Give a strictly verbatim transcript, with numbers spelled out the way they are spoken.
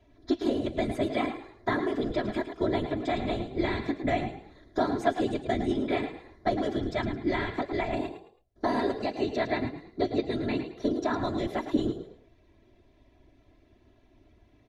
Trước khi dịch bệnh xảy ra, tám mươi phần trăm khách của làng cắm trại này là khách đoàn, còn sau khi dịch bệnh diễn ra, bảy mươi phần trăm là khách lẻ. Bà Lục Gia Kỳ cho rằng đợt dịch lần này khiến cho mọi người phát hiện